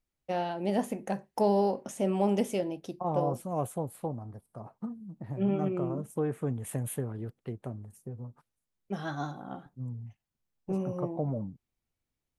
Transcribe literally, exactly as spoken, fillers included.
いやー、目指す学校専門ですよね、きっああ、と。そう、あそう、そうなんですか。うなんか、ん。そういうふうに先生は言っていたんですけど、まあ、うん。う確か過去ん。問。